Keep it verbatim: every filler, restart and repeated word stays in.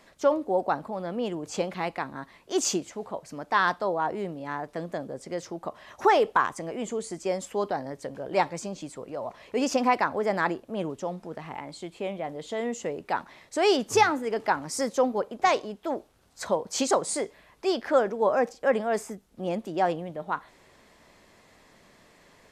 中国管控的秘鲁前海港啊一起出口什么大豆啊、玉米啊等等的这个出口，会把整个运输时间缩短了整个两个星期左右啊。尤其前海港位在哪里？秘鲁中部的海岸是天然的深水港，所以这样子一个港是中国一带一路手起手式，立刻如果二二零二四年底要营运的话。